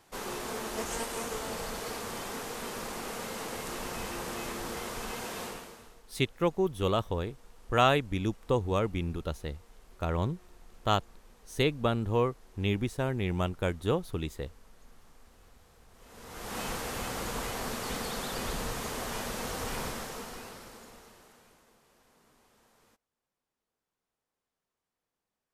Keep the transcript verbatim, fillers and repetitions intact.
চিত্ৰকূট জলাশয় প্ৰায় বিলুপ্ত হোৱাৰ বিন্দুত আছে, কাৰণ তাত চেক বান্ধৰ নিৰ্বিচাৰ নিৰ্মাণ কাৰ্য চলিছে।